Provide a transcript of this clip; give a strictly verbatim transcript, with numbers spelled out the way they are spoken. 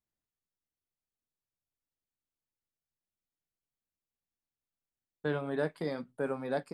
Pero mira que, pero mira que